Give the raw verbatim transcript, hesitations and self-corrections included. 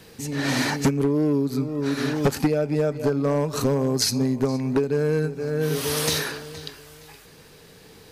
امروز وقتی ابی عبدالله خواست میدان بره